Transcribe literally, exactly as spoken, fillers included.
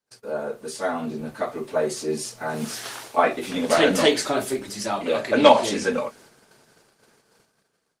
uh, the sound in a couple of places, and I, if you think about it, it takes kind of frequencies out. Yeah, a notch is a notch.